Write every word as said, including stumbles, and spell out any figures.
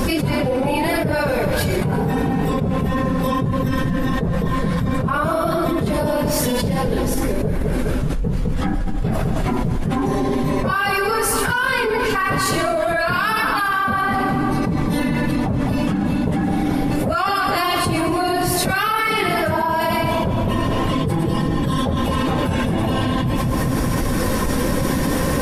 He didn't mean to hurt you. I'm just a jealous girl. I was trying to catch your eye. Thought that you was trying to hide.